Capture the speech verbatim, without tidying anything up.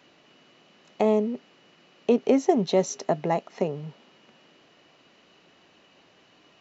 And it isn't just a black thing.